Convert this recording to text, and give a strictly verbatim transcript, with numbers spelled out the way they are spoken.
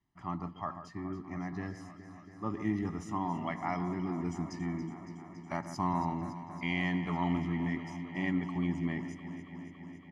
Conda Part Two, and I just love the energy of the song. Like, I literally listen to that song and the Romans remix and the Queens mix